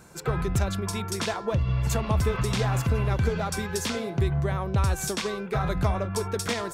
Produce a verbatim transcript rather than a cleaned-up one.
This girl could touch me deeply that way, turn my filthy ass clean. How could I be this mean? Big brown eyes, serene, got a caught up with the parents.